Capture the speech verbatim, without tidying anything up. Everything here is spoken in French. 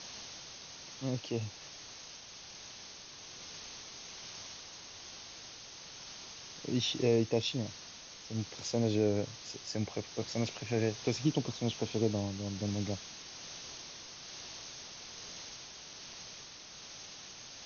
OK. Ishi- euh, Itachi, ouais. C'est mon personnage, euh, c'est c'est mon pré- personnage préféré. Toi, c'est qui ton personnage préféré dans, dans, dans le manga?